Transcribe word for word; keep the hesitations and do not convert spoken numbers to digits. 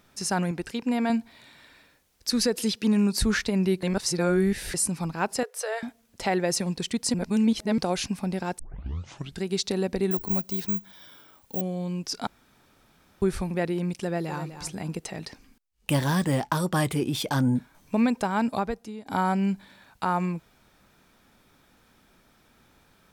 das auch noch in Betrieb nehmen. Zusätzlich bin ich nur zuständig für das Aufsetzen von Radsätze. Teilweise unterstütze ich mich beim Tauschen von den Radsätzen von der Drehgestelle bei den Lokomotiven. Und an der Prüfung werde ich mittlerweile auch ein bisschen eingeteilt. Gerade arbeite ich an... Momentan arbeite ich an... Ähm,